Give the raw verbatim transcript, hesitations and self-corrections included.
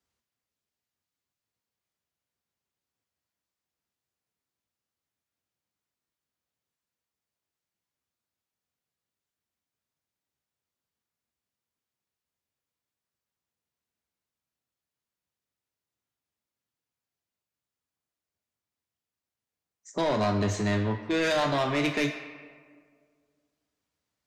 そうなんですね。僕、あの、アメリカ行っ